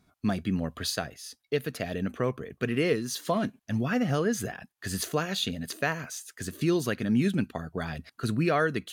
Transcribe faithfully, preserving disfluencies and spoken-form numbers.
might be more precise, if a tad inappropriate, but it is fun. And why the hell is that? Because it's flashy and it's fast, because it feels like an amusement park ride, because we are the